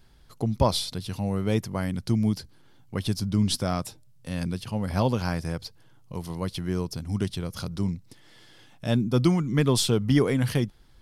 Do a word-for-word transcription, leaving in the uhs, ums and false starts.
kompas. Dat je gewoon weer weet waar je naartoe moet, wat je te doen staat. En dat je gewoon weer helderheid hebt over wat je wilt en hoe dat je dat gaat doen. En dat doen we middels uh, bio-energie.